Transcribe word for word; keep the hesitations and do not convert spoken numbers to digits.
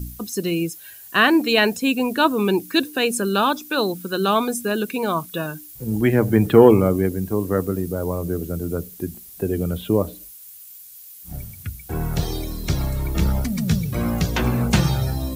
subsidies, and the Antiguan government could face a large bill for the llamas they're looking after. We have been told, uh, we have been told verbally by one of the representatives that, that they're going to sue us.